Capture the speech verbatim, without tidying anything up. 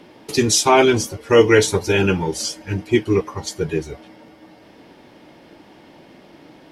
in silence the progress of the animals and people across the desert.